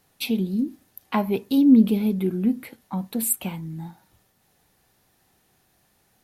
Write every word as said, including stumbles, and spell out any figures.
Botticelli avait émigré de Lucques en Toscane.